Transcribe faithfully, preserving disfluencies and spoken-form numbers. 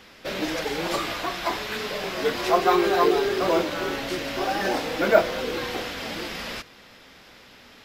Xong xong xong. Lên kìa.